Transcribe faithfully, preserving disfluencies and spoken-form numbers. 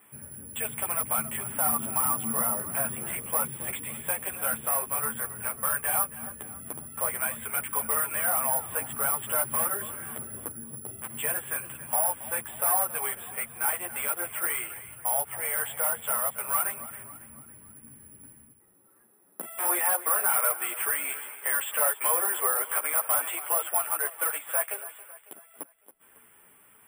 Just coming up on two thousand miles per hour. Passing T plus sixty seconds. Our solid motors are have burned out. Looks like a nice symmetrical burn there on all six ground start motors. Jettisoned all six solids and we've ignited the other three. All three air starts are up and running. We have burnout of the three air start motors. We're coming up on T plus one hundred thirty seconds.